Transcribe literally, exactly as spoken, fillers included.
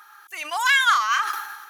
สีม่วงเหรอ